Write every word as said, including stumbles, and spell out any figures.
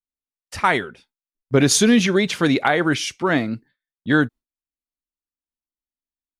tired. But as soon as you reach for the Irish Spring, you're